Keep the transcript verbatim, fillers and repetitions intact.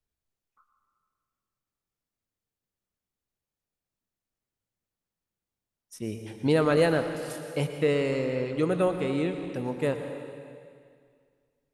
Sí, mira Mariana, este, yo me tengo que ir, tengo que